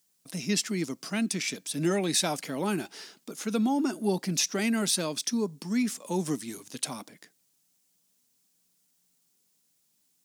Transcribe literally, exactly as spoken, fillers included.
the history of apprenticeships in early South Carolina, but for the moment we'll constrain ourselves to a brief overview of the topic.